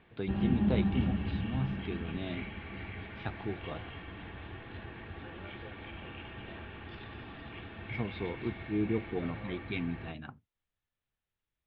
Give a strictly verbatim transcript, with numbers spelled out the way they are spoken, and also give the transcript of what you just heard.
と行ってみたい気もしますけどね。ひゃくおくある。そうそう、宇宙旅行の体験みたいな。